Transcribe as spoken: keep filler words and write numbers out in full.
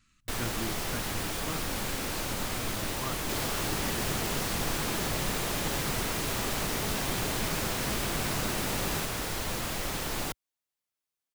because we expect to respond to